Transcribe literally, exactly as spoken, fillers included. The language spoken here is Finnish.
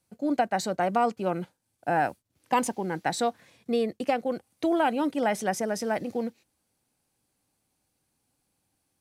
kuntataso tai valtion ö, kansakunnan taso, niin ikään kuin tullaan jonkinlaisilla sellaisilla niin kuin